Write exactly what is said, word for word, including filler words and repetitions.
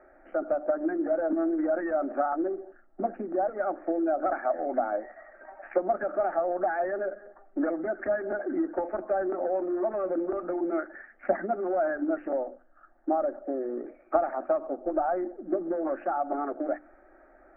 shanta taagnan gaaraan gaariyaan raacnay markii gaariga aan fuulnay qaraxa oo dhacay isla marka qaraxa oo dhacayna galbeedkayna iyo koonfurtayna oo labadaba noo dhowna saxmadna waa meesho maaragtay qaraxa saas ku dhacay dad badan oo shacab ahna ku